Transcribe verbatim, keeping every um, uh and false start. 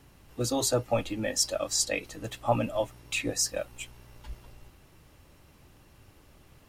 He was also appointed Minister of State at the Department of Taoiseach.